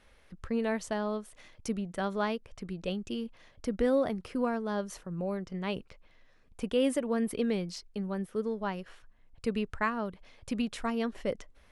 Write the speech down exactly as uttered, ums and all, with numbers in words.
to preen ourselves, to be dove-like, to be dainty, to bill and coo our loves from morn to night, to gaze at one's image in one's little wife, to be proud, to be triumphant,